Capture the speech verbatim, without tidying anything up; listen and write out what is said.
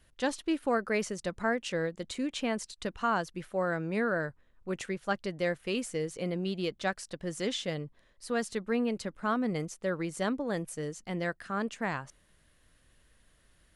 Just before Grace's departure, the two chanced to pause before a mirror, which reflected their faces in immediate juxtaposition, so as to bring into prominence their resemblances and their contrasts.